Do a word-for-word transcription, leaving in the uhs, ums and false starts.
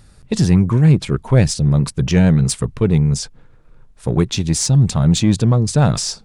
It is in great request amongst the Germans for puddings, for which it is sometimes used amongst us.